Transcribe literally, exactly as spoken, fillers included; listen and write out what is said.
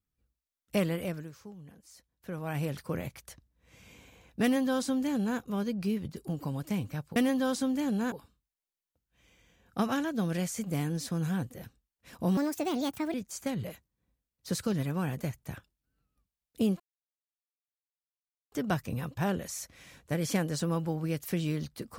Eller evolutionens, för att vara helt korrekt. Men en dag som denna var det Gud hon kom att tänka på. Men en dag som denna... Av alla de residens hon hade, om hon måste välja ett favoritställe, så skulle det vara detta. Inte Buckingham Palace, där det kändes som att bo i ett förgyllt